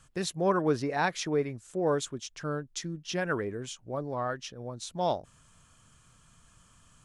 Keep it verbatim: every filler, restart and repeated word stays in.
This motor was the actuating force which turned two generators, one large and one small.